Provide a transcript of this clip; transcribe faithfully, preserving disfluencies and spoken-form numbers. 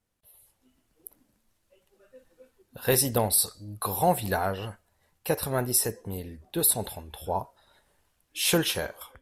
Résidence Grand Village, quatre-vingt-dix-sept mille deux cent trente-trois Schœlcher